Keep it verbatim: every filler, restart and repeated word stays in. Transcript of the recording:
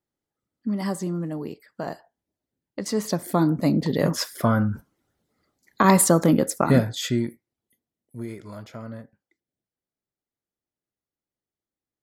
I mean, it hasn't even been a week, but it's just a fun thing to do. It's fun. I still think it's fun. Yeah, she, we ate lunch on it.